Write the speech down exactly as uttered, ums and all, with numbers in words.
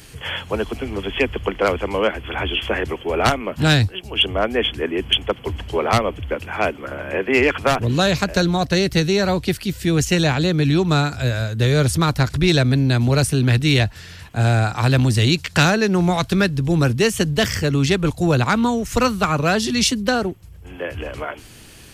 وانا كنت نسمع في سيادتك قلت راه ثم واحد في الحجر الصحي بالقوى العامه مش ما عندناش الاليات باش نطبقوا بالقوى العامه بطبيعه الحال. هذه يخضع والله حتى المعطيات هذه راهو كيف كيف في وسائل الاعلام اليوم. داير سمعتها قبيله من مراسل المهديه على موزايك قال انه معتمد بومرداس تدخل وجاب القوى العامه وفرض على الراجل يشد داره. لا لا ما